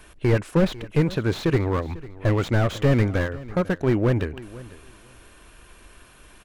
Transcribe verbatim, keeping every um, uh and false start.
He had frisked into the sitting room, and was now standing there, perfectly winded.